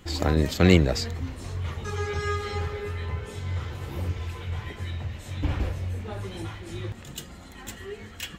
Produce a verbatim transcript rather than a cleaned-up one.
Son, son lindas.